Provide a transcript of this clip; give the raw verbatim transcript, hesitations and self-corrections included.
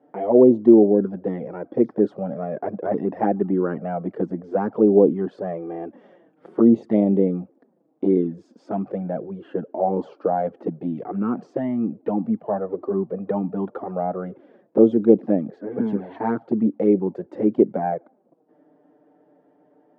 I always do a word of the day, and I picked this one, and I, I, I it had to be right now because exactly what you're saying, man. Freestanding is something that we should all strive to be. I'm not saying don't be part of a group and don't build camaraderie. Those are good things, mm-hmm. but you have to be able to take it back,